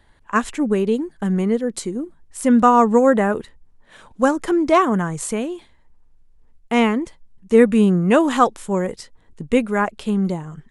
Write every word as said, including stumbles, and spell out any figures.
After waiting a minute or two, Simba roared out, "Welcome down, I say!" And, there being no help for it, the big rat came down.